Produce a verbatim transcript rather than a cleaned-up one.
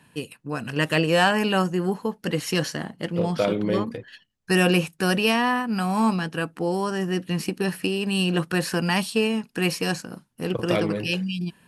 Eh, bueno, la calidad de los dibujos preciosa, hermoso todo, Totalmente. pero la historia no, me atrapó desde principio a fin y los personajes preciosos, el Totalmente. puertorriqueño.